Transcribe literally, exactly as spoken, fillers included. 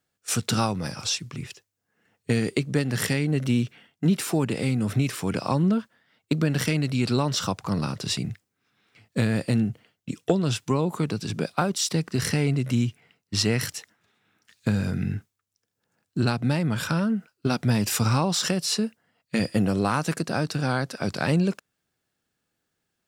vertrouw mij alsjeblieft. Uh, ik ben degene die niet voor de een of niet voor de ander. Ik ben degene die het landschap kan laten zien. Uh, en die honest broker, dat is bij uitstek degene die zegt... Um, laat mij maar gaan, laat mij het verhaal schetsen... Uh, en dan laat ik het uiteraard uiteindelijk